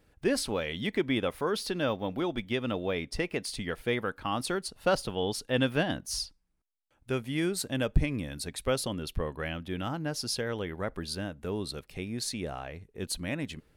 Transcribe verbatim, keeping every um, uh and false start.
This way, you could be the first to know when we'll be giving away tickets to your favorite concerts, festivals, and events. The views and opinions expressed on this program do not necessarily represent those of K U C I, its management,